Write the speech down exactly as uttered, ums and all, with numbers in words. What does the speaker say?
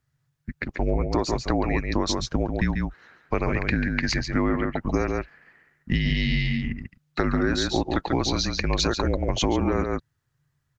y que fue un momento bastante bonito, bastante emotivo para mí, que, que siempre voy a recordar. Y tal vez otra cosa, así que no sea como consola,